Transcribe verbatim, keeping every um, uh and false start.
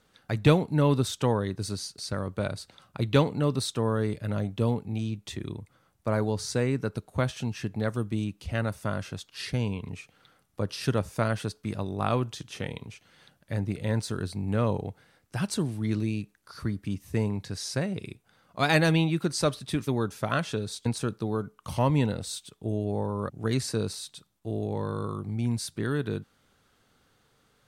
I don't know the story. This is Sarah Bess. I don't know the story, and I don't need to, but I will say that the question should never be, can a fascist change, but should a fascist be allowed to change? And the answer is no. That's a really creepy thing to say. And I mean, you could substitute the word fascist, insert the word communist or racist or mean-spirited.